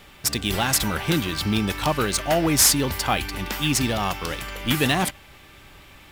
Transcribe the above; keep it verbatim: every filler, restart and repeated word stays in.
Plastic elastomer hinges mean the cover is always sealed tight and easy to operate, even after